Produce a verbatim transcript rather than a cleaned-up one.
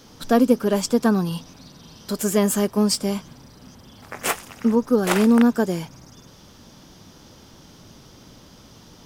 二人で暮らしてたのに突然再婚して、僕は家の中で